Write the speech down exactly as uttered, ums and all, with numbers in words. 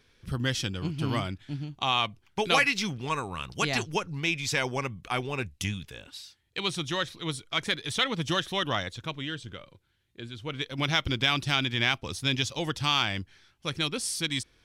permission to, mm-hmm. to run. Mm-hmm. Uh, but no, why did you want to run? What yeah. did, what made you say I want to I want to do this? It was a George. It was like I said. It started with the George Floyd riots a couple years ago. Is is what it, what happened to downtown Indianapolis, and then just over time, like no, this city's